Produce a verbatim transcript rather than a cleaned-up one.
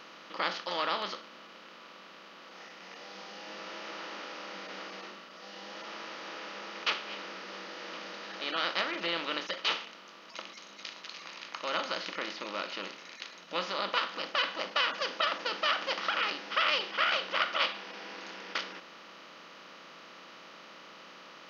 Crash. Oh, that was... You know, every day I'm gonna say... Oh, that was actually pretty smooth, actually. Was it a backflip, backflip, backflip, backflip, backflip, high, high, high, backflip?